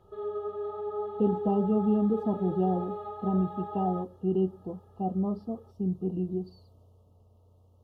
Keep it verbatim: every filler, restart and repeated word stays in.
El tallo bien desarrollado, ramificado, erecto, carnoso, sin pelillos.